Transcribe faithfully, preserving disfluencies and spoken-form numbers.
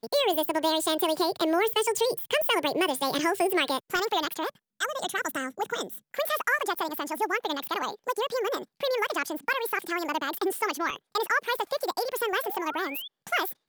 Irresistible berry chantilly cake and more special treats. Come celebrate Mother's Day at Whole Foods Market. Planning for your next trip? Elevate your travel style with Quince. Quince has all the jet-setting essentials you'll want for your next getaway, like European linen, premium luggage options, buttery soft Italian leather bags, and so much more. And it's all priced at fifty to eighty percent less than similar brands. Plus,